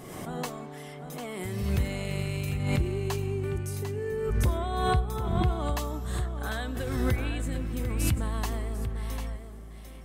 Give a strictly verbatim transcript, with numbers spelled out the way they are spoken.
And maybe tomorrow I'm the reason you smile.